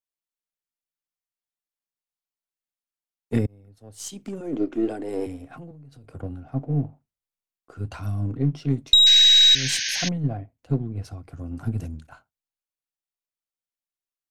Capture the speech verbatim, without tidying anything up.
예. 그래서 십이월 육 일 날에 한국에서 결혼을 하고 그다음 일 주일 뒤 십삼 일 날 태국에서 결혼하게 됩니다.